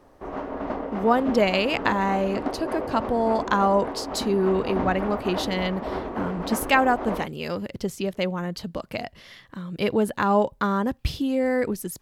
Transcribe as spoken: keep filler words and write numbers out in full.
One day, I took a couple out to a wedding location um, to scout out the venue to see if they wanted to book it. Um, it was out on a pier. It was this